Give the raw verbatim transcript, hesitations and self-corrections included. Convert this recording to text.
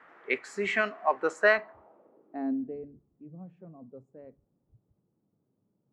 excision of the sac and then eversion of the sac